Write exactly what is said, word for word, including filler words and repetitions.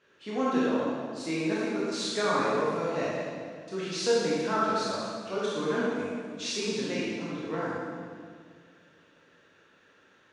She wandered on, seeing nothing but the sky above her head, till she suddenly found herself close to an opening which seemed to lead underground.